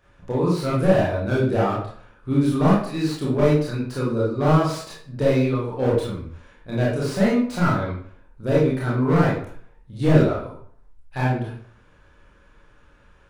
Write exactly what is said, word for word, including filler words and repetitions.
Both are there, no doubt, whose lot is to wait until the last day of autumn, and at the same time they become ripe, yellow, and